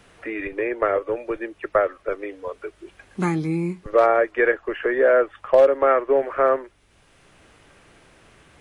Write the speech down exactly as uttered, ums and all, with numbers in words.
دیرینه مردم بودیم که بر زمین مانده بود. بله. و گره‌گشایی از کار مردم هم